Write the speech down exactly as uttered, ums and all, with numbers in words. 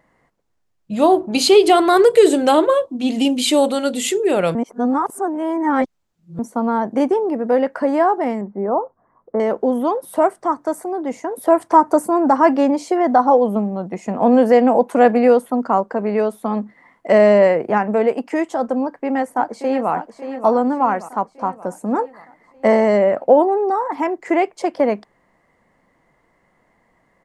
Yok, bir şey canlandı gözümde ama bildiğim bir şey olduğunu düşünmüyorum. İşte NASA neyine ait sana? Dediğim gibi böyle kayığa benziyor. Ee, uzun sörf tahtasını düşün. Sörf tahtasının daha genişi ve daha uzunluğu düşün. Onun üzerine oturabiliyorsun, kalkabiliyorsun. Ee, yani böyle iki üç adımlık bir mesa şeyi var, alanı var sap tahtasının. Ee, onunla hem kürek çekerek